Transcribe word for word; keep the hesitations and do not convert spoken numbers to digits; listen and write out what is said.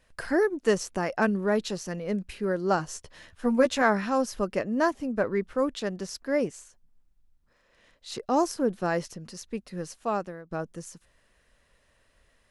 Curb this thy unrighteous and impure lust, from which our house will get nothing but reproach and disgrace." She also advised him to speak to his father about this.